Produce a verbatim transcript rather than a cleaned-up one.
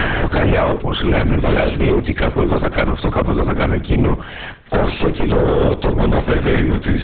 Καλιά όπως λέμε, βαλάζει ότι κάπου εδώ θα κάνω αυτό, κάπου εδώ θα κάνω εκείνο. Όχι, εκείνο το μόνο βέβαιο είναι ότι